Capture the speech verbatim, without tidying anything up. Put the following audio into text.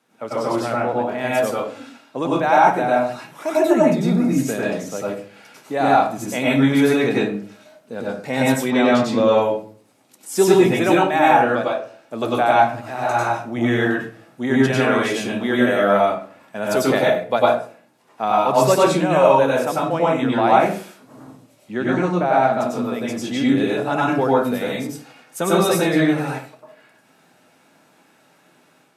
I was always trying to hold my hand. So I look back at that, like, why did I do these things? Like, yeah, this angry music and the, the pants way down too low. Silly things, they don't matter, but I look back, like, ah, weird, weird generation, weird era, and that's okay. But uh, I'll just let you know that at some point in your life, you're going to look back on some of the things that you did, unimportant things. Some of those things you're going to be like,